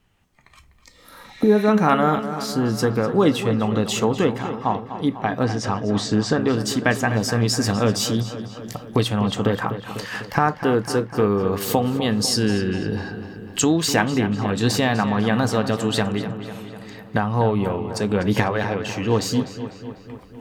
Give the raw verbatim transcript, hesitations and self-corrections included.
第二张卡呢是这个味全龙的球队卡，哈，一百二十场五十胜六十七败三和，胜率四成二七，味全龙的球队卡，它的这个封面是朱祥林，哈，也就是现在南模一样，那时候叫朱祥林，然后有这个李凯威还有徐若曦。